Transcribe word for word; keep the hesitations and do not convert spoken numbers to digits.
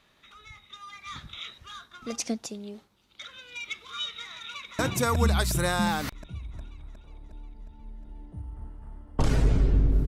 Let's continue. أنت والعشران